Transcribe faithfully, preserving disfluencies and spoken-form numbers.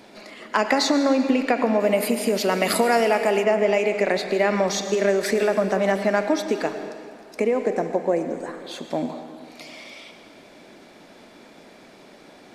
¿Acaso no implica como beneficios la mejora de la calidad del aire que respiramos y reducir la contaminación acústica? Creo que tampoco hay duda, supongo.